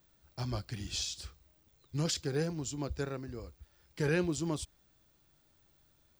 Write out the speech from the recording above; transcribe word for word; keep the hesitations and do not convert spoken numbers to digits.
ama Cristo. Nós queremos uma terra melhor. Queremos uma